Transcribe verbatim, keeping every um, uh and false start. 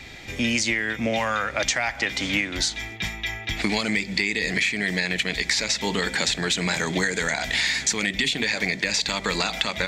easier, more attractive to use. We want to make data and machinery management accessible to our customers no matter where they're at. So in addition to having a desktop or laptop